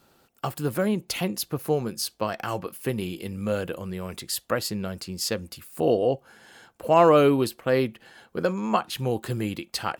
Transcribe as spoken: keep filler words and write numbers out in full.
After the very intense performance by Albert Finney in Murder on the Orient Express in nineteen seventy-four, Poirot was played with a much more comedic touch